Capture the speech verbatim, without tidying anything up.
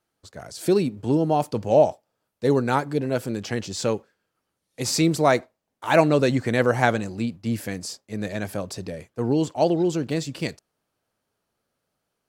those guys. Philly blew them off the ball. They were not good enough in the trenches. So it seems like, I don't know that you can ever have an elite defense in the N F L today. The rules, all the rules are against you. Can't